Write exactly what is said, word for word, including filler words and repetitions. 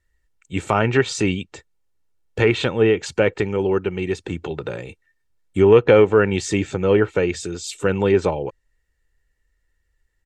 You find your seat, patiently expecting the Lord to meet his people today. You look over and you see familiar faces, friendly as always.